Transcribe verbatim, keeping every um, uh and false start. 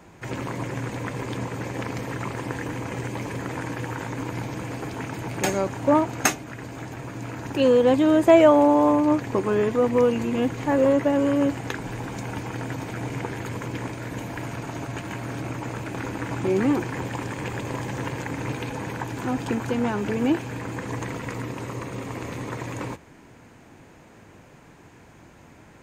그래갖고 끓여주세요. 보글보글 바글바글. 얘는 어, 김 때문에 안 보이네.